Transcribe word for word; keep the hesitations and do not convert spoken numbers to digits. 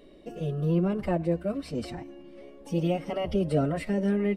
এই নির্মাণ কার্যক্রম শেষ হয়। চিড়িয়াখানাটি জনসাধারণের